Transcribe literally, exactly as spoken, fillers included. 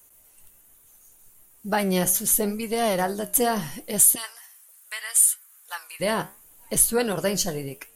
Baina zuzenbidea eraldatzea ez zen, berez, lanbidea, ez zuen ordainsaririk.